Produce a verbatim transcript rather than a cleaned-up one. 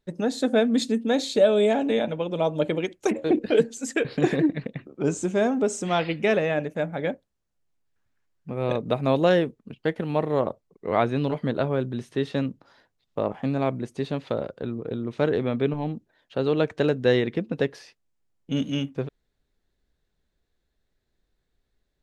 نتمشى فاهم، مش نتمشى قوي يعني، يعني برضه العظمه كبرت. بس بس فاهم، بس مع الرجاله يعني، فاهم حاجه. آه، ده احنا والله مش فاكر مرة عايزين نروح من القهوة البلاي ستيشن، فرايحين نلعب بلاي ستيشن، فالفرق ما بينهم مش عايز اقول لك تلات دقايق، ركبنا تاكسي. م- م.